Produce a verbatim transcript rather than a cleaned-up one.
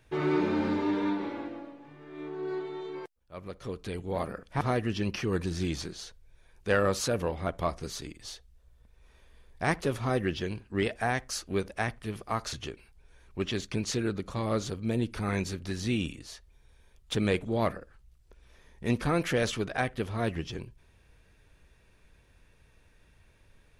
of Lakota water. Hydrogen cure diseases. There are several hypotheses. Active hydrogen reacts with active oxygen, which is considered the cause of many kinds of disease, to make water. In contrast with active hydrogen,